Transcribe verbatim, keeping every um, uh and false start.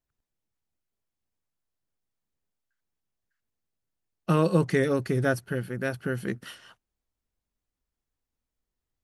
Oh, okay, okay. That's perfect. That's perfect.